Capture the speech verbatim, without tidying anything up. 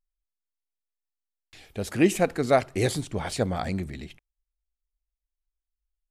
Das Gericht hat gesagt, erstens, du hast ja mal eingewilligt.